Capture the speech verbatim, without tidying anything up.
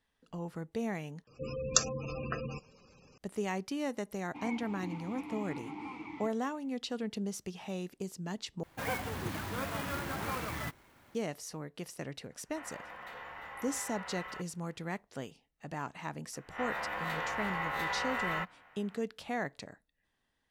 overbearing, but the idea that they are undermining your authority or allowing your children to misbehave is much more gifts or gifts that are too expensive. This subject is more directly about having support in the training of your children in good character.